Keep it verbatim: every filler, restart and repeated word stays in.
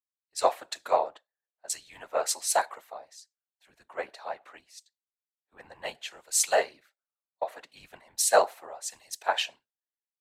is offered to God as a universal sacrifice through the great high priest, who in the nature of a slave offered even himself for us in his passion,